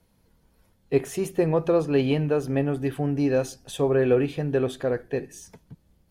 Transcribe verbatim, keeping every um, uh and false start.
Existen otras leyendas menos difundidas sobre el origen de los caracteres.